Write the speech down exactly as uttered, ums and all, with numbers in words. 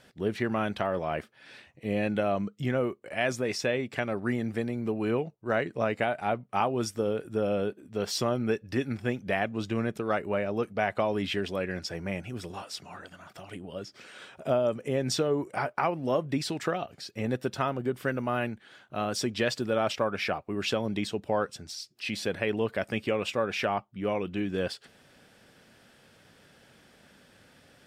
lived here my entire life. And, um, you know, as they say, kind of reinventing the wheel, right? Like I, I, I was the, the, the son that didn't think dad was doing it the right way. I look back all these years later and say, man, he was a lot smarter than I thought he was. Um, and so I, I would love diesel trucks. And at the time, a good friend of mine, uh, suggested that I start a shop. We were selling diesel parts, and she said, hey, look, I think you ought to start a shop. You ought to do this.